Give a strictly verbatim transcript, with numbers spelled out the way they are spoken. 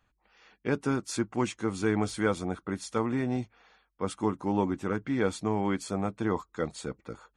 Это цепочка взаимосвязанных представлений, поскольку логотерапия основывается на трех концептах